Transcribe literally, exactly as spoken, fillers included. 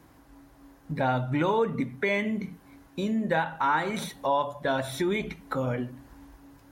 The glow deepened in the eyes of the sweet girl.